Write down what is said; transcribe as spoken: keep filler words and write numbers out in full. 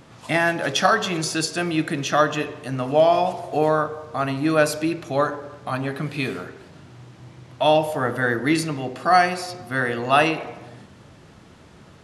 And a charging system, you can charge it in the wall or on a U S B port on your computer. All for a very reasonable price, very light,